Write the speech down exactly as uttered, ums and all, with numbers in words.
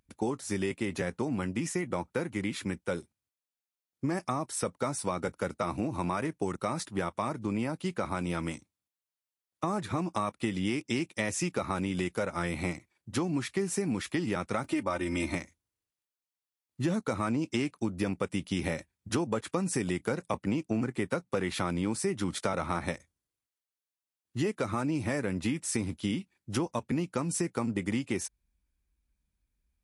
Coat जिले के जैतो मंडी से डॉक्टर गिरीश मित्तल। मैं आप सबका स्वागत करता हूं हमारे पॉडकास्ट व्यापार दुनिया की कहानियां में। आज हम आपके लिए एक ऐसी कहानी लेकर आए हैं जो मुश्किल से मुश्किल यात्रा के बारे में है। यह कहानी एक उद्यमपति की है जो बचपन से लेकर अपनी उम्र के तक परेशानियों से जूझता रहा है। ये कहानी है रंजीत सिंह की, जो अपनी कम से कम डिग्री के